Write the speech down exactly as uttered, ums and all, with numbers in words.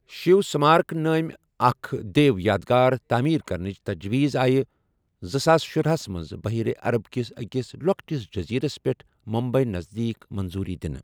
شیو سمارک نٲمۍ اکھ دیو یادگار تعمیٖر کرنٕچ تجویٖز آیہِ زٕساس شُراہ ہَس منٛز بحیرہ عرب کِس أکِس لۄکٹِس جزیرس پٮ۪ٹھ ممبئی نزدیٖک منظوری دِنہٕ۔